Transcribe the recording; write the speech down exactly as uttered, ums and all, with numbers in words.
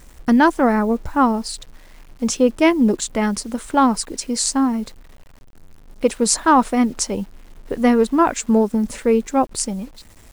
Another hour passed, and he again looked down to the flask at his side. It was half empty, but there was much more than three drops in it.